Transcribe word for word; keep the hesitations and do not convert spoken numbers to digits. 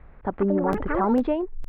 Something you want to tell me, Jane?